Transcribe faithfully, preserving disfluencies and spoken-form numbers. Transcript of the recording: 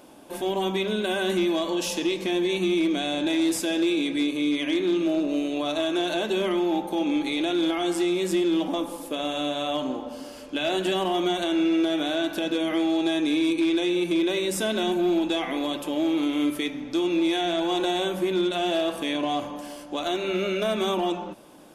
أكفر بالله وأشرك به ما ليس لي به علم وأنا أدعوكم إلى العزيز الغفار لا جرم أن ما تدعونني إليه ليس له دعوة في الدنيا ولا في الآخرة وأن مرد